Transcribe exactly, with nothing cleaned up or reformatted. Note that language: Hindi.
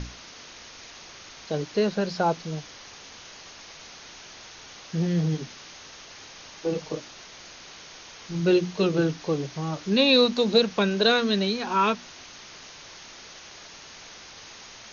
चलते फिर साथ में। हम्म हम्म। बिल्कुल बिल्कुल बिल्कुल। हाँ नहीं, वो तो फिर पंद्रह में नहीं आप।